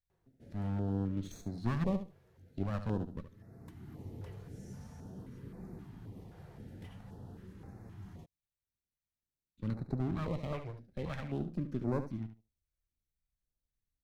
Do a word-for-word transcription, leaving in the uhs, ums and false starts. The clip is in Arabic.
مش الزهرة يبقى عطارد بقى. وأنا كنت بقول أول حاجة، أي حاجة ممكن تغلطي.